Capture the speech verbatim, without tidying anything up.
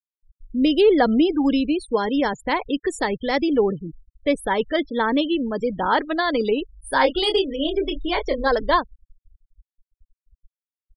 मिगी लम्मी दूरी दी सोआरी आस्तै इक साइकलै दी लोड़ ही ते साइकल चलाने गी मजेदार बनाने लेई साइकलें दी रेंज दिक्खियै चंगा लग्गा।